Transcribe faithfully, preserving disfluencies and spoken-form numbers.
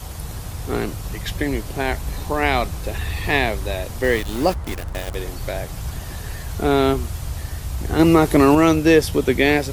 I'm extremely proud to have that. Very lucky to have it, in fact. Uh, I'm not going to run this with the gas